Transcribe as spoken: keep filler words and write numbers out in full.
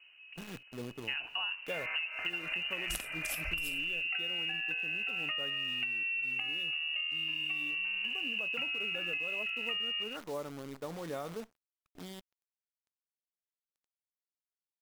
Não, muito bom. Cara, você falou do Shibuya, que era um anime que eu tinha muita vontade de, de ver. E mano, me bateu uma curiosidade agora, eu acho que eu vou abrir o episódio agora, mano, e dar uma olhada. E